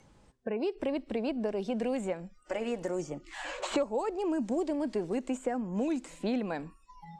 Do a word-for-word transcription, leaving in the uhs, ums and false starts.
Привіт, привіт, привіт, дорогі друзі! Привіт, друзі! Сьогодні ми будемо дивитися мультфільми.